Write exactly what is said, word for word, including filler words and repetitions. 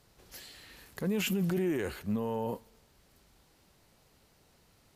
Конечно, грех, но